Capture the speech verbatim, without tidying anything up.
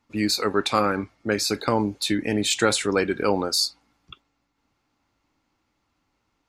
abuse over time may succumb to any stress-related illness.